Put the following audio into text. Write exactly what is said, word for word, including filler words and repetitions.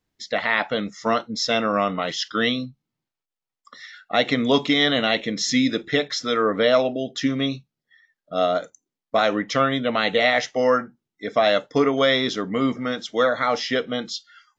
to happen front and center on my screen. I can look in and I can see the picks that are available to me uh, by returning to my dashboard. If I have putaways or movements, warehouse shipments,